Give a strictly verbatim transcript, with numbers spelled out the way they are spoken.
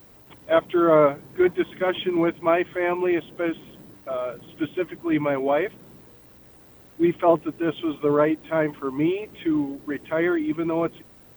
After a good discussion with my family, uh, specifically my wife, we felt that this was the right time for me to retire, even though it's